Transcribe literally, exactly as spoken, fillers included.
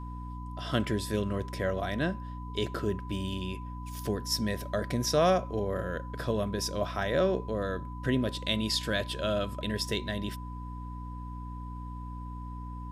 Huntersville, North Carolina. It could be Fort Smith, Arkansas, or Columbus, Ohio, or pretty much any stretch of Interstate ninety.